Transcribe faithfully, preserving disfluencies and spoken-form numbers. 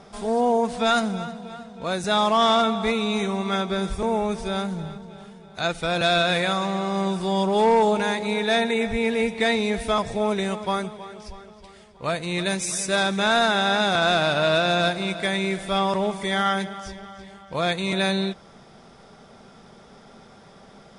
مصفوفة وزرابي مبثوثة أفلا ينظرون إلى الإبل كيف خلقت وإلى السماء كيف رفعت وإلى